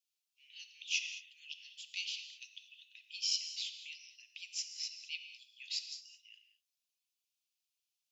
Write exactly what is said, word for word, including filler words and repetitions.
отмечают важные успехи, которых комиссия сумела добиться со времени ее создания.